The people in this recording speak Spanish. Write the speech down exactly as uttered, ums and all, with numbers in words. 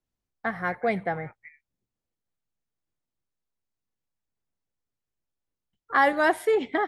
Ajá, cuéntame. Algo así.